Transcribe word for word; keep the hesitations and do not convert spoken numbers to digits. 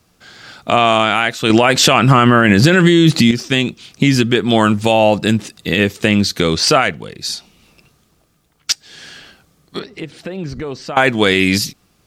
Uh, I actually like Schottenheimer in his interviews. Do you think he's a bit more involved in th- if things go sideways? If things go sideways,